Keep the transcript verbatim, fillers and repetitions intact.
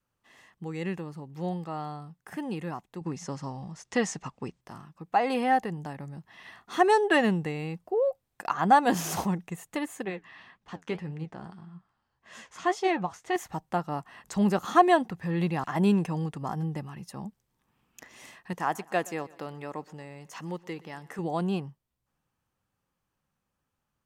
뭐 예를 들어서 무언가 큰 일을 앞두고 있어서 스트레스 받고 있다. 그걸 빨리 해야 된다 이러면 하면 되는데 꼭 안 하면서 이렇게 스트레스를 받게 됩니다. 사실 막 스트레스 받다가 정작 하면 또 별일이 아닌 경우도 많은데 말이죠. 하여튼 아직까지 어떤 여러분을 잠 못 들게 한 그 원인